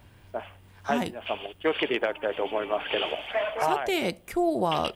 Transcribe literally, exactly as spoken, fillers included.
はい、はい、皆さんも気をつけていただきたいと思いますけども。さて、はい、今日は